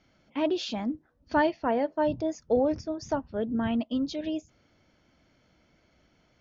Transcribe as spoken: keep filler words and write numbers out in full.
In addition, five firefighters also suffered minor injuries.